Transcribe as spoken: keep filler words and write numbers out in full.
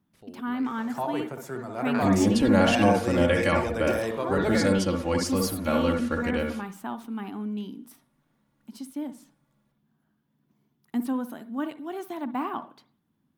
Time, honestly, the International Phonetic Alphabet represents a voiceless velar fricative. For myself and my own needs. It just is. And so it's like, what, what is that about?